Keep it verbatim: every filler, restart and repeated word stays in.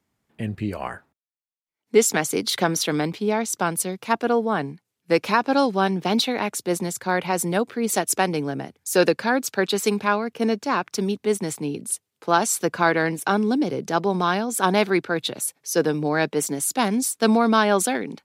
N P R. This message comes from N P R sponsor Capital One. The Capital One Venture X business card has no preset spending limit, so the card's purchasing power can adapt to meet business needs. Plus, the card earns unlimited double miles on every purchase, so the more a business spends, the more miles earned.